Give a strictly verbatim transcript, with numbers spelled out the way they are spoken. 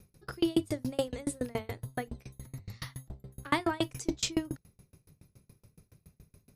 creative name, isn't it? Like, I like to chew